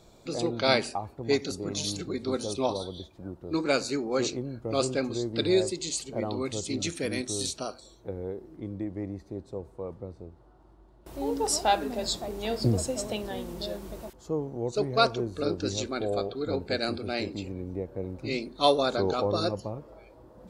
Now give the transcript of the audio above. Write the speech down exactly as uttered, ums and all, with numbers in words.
locais feitas por distribuidores nossos. No Brasil, hoje, nós temos treze distribuidores em diferentes estados. Quantas fábricas de pneus vocês têm na Índia? São quatro plantas de manufatura operando na Índia. Em Aurangabad,